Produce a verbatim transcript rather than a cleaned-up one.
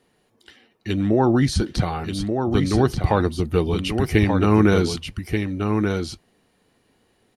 In more recent times, in more recent the north times, part of the village the became known as became known as